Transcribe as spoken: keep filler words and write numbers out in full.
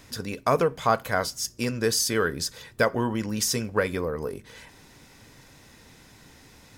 to the other podcasts in this series that we're releasing regularly.